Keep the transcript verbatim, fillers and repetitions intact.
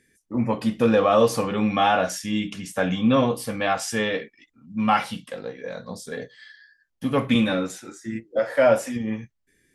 un poquito elevado sobre un mar así cristalino, se me hace mágica la idea, no sé. ¿Tú qué opinas? Así, ajá, sí.